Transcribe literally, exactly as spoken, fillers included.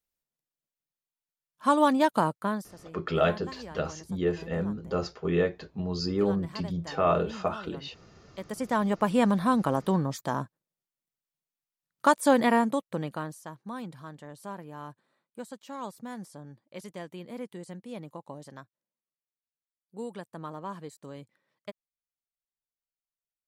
Haluan jakaa kanssasi. Begleitet das I F M das Projekt Museum Digital Fachlich. Että sitä on jopa hieman hankala tunnustaa. Katsoin erään tuttuni kanssa Mindhunter-sarjaa, jossa Charles Manson esiteltiin erityisen pienikokoisena. Googlettamalla vahvistui,